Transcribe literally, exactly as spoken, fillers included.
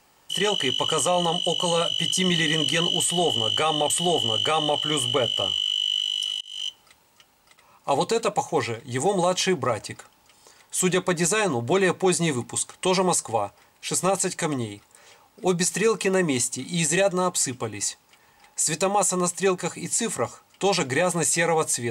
Стрелкой показал нам около пяти миллирентген условно, гамма условно, гамма плюс бета. А вот это, похоже, его младший братик. Судя по дизайну, более поздний выпуск, тоже Москва, шестнадцать камней. Обе стрелки на месте и изрядно обсыпались. Светомасса на стрелках и цифрах тоже грязно-серого цвета.